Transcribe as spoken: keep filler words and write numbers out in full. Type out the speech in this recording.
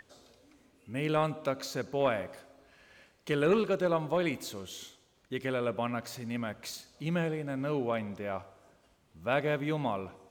Meile antakse poeg, kelle õlgadel on valitsus ja kellele pannakse nimeks imeline nõuandja, vägev Jumal,